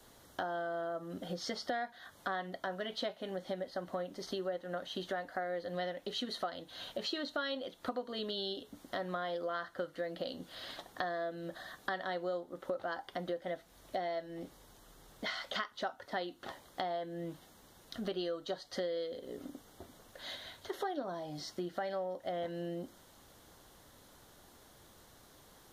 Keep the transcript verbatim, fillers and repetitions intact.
um, his sister, and I'm going to check in with him at some point to see whether or not she's drank hers and whether if she was fine. If she was fine, it's probably me and my lack of drinking, um, and I will report back and do a kind of um, catch-up type um, video just to to finalise the final um,